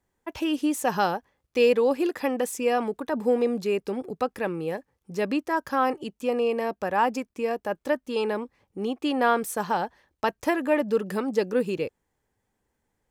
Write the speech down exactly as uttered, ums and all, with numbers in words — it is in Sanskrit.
मराठैः सह, ते रोहिलखण्डस्य मुकुटभूमिं जेतुम् उपक्रम्य, जबिता खान् इत्यनेन पराजित्य तत्रत्येनं नीतिनां सह पत्थरगढ दुर्गं जगृहिरे।